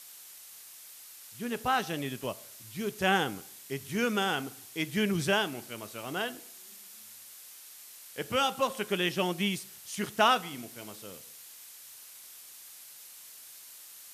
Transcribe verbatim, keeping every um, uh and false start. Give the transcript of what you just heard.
Dieu n'est pas gêné de toi. Dieu t'aime, et Dieu m'aime, et Dieu nous aime, mon frère, ma soeur. Amen. Et peu importe ce que les gens disent sur ta vie, mon frère, ma soeur.